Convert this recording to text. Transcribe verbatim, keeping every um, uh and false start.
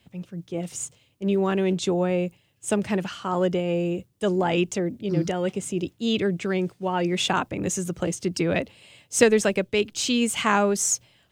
shopping for gifts and you want to enjoy some kind of holiday delight or, you know, mm-hmm. delicacy to eat or drink while you're shopping, this is the place to do it. So there's like a baked cheese house,